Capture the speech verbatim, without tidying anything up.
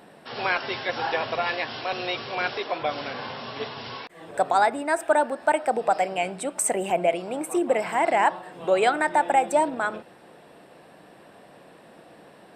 Menikmati kesejahteraannya, menikmati pembangunannya. Kepala Dinas Perabutper Kabupaten Nganjuk, Sri Handari Ningsih berharap Boyong Natapraja mampu